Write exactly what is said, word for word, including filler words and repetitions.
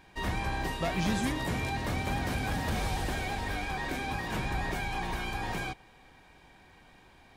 Bah, Jésus.